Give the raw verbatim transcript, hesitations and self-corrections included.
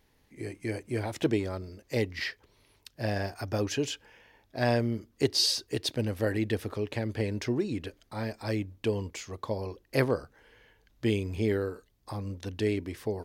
you, you, you have to be on edge uh, about it. Um, it's it's been a very difficult campaign to read. I, I don't recall ever being here on the day before